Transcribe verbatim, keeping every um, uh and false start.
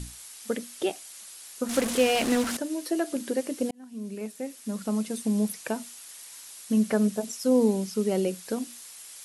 ¿Por qué? Pues porque me gusta mucho la cultura que tienen los ingleses, me gusta mucho su música, me encanta su, su dialecto